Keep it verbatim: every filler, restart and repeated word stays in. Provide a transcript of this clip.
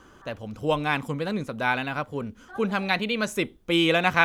แต่ผมทวงงานคุณไปตั้งหนึ่งสัปดาห์แล้วนะครับคุณคุณทำงานที่นี่มาสิบปีแล้วนะครับ